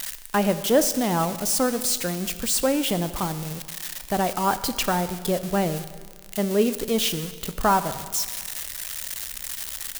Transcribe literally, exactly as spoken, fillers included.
I have just now a sort of strange persuasion upon me that I ought to try to get way and leave the issue to Providence.